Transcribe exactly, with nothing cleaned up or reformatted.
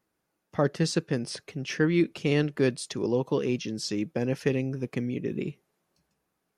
Participants contribute canned goods to a local agency benefiting the community.